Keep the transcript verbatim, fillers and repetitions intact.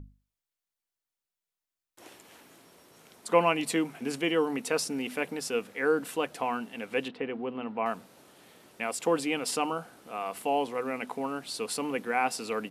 What's going on YouTube? In this video we're going to be testing the effectiveness of arid flecktarn in a vegetated woodland environment. Now it's towards the end of summer, uh, fall is right around the corner, so some of the grass is already